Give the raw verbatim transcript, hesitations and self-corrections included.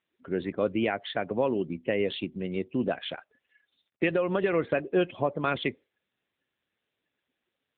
tükrözik a diákság valódi teljesítményét, tudását. Például Magyarország öt-hat másik